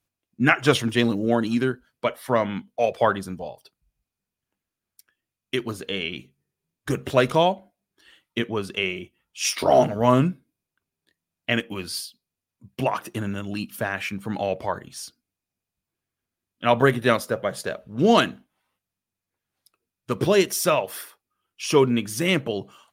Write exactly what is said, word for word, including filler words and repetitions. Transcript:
not just from Jaylen Warren either, but from all parties involved. It was a good play call. It was a strong run. And it was blocked in an elite fashion from all parties. And I'll break it down step by step. One, the play itself showed an example